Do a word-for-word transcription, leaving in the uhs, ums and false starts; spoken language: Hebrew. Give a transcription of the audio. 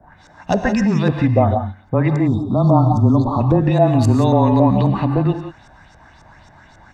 אל תגיד לי וסיבה, תגיד לי למה זה לא מכבד לנו, זה לא, לא, לא מכבד אותי.